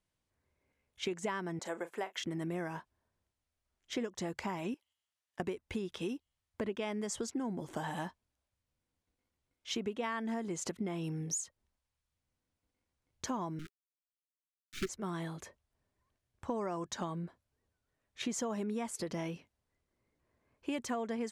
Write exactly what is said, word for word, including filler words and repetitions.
She examined her reflection in the mirror. She looked okay, a bit peaky, but again this was normal for her. She began her list of names. Tom. She smiled. Poor old Tom. She saw him yesterday. He had told her his